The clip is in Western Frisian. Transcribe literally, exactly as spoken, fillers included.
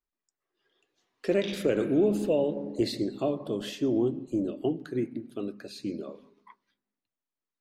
Krekt foar de oerfal is syn auto sjoen yn de omkriten fan it kasino.